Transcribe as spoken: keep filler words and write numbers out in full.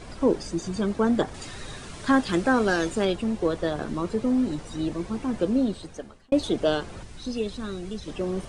后息息相关的。他谈到了在中国的毛泽东以及文化大革命是怎么开始的，世界上历史中